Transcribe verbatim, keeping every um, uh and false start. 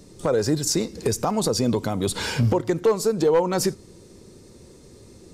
para decir, sí, estamos haciendo cambios. Uh-huh. Porque entonces lleva una situación